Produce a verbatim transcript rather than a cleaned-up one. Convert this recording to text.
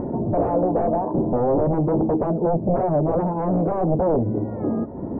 terlalu banyak. Boleh membuktikan usia hanyalah angka, betul.